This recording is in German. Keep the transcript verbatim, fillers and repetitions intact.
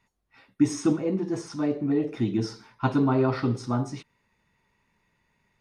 Bis zum Ende des Zweiten Weltkrieges hatte Meyer schon zwanzig